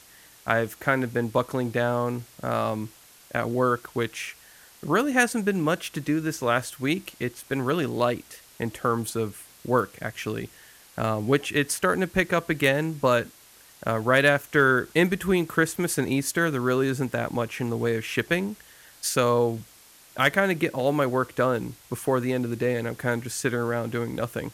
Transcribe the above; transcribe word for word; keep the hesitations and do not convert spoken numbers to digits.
I've kind of been buckling down um, at work, which really hasn't been much to do this last week. It's been really light in terms of work, actually, uh, which it's starting to pick up again, but uh, right after, in between Christmas and Easter, there really isn't that much in the way of shipping. So I kind of get all my work done before the end of the day, and I'm kind of just sitting around doing nothing.